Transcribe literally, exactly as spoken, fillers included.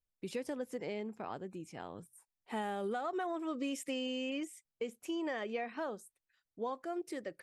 Be sure to listen in for all the details. Hello, my wonderful beasties. It's Tina, your host. Welcome to the